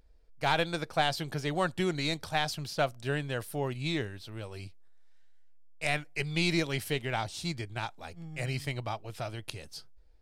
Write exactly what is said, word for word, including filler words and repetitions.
got into the classroom because they weren't doing the in-classroom stuff during their four years, really, and immediately figured out she did not like mm. anything about with other kids.